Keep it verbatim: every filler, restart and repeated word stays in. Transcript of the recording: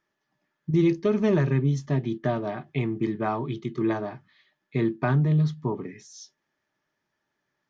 Director de la revista editada en Bilbao y titulada "El pan de los pobres".